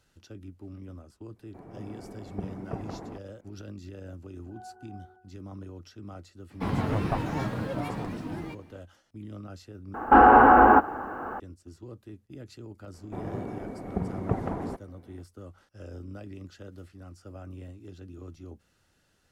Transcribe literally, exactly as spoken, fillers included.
trzy i pół miliona złotych. Jesteśmy na liście w Urzędzie Wojewódzkim, gdzie mamy otrzymać dofinansowanie na kwotę miliona siedem tysięcy złotych. Jak się okazuje, jak sprawdzamy tę listę, no to jest to e, największe dofinansowanie, jeżeli chodzi o